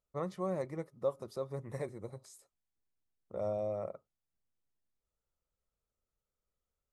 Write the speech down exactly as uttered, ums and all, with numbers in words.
كمان شوية هيجيلك الضغط بسبب النادي ده يا اسطى. ف-